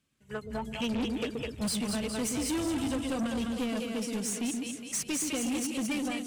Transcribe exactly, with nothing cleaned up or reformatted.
On suivra les précisions du docteur Marie-Pierre Préciossi, spécialiste des vagues.